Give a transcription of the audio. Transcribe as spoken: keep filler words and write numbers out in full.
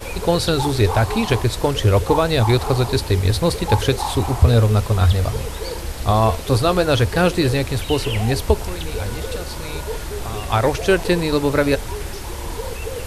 Konsenzus je taký, že keď skončí rokovanie a vy odchádzate z tej miestnosti, tak všetci sú úplne rovnako nahnevaní. A to znamená, že každý je nejakým spôsobom nespokojný a nešťastný a, a rozčertený, lebo vravia,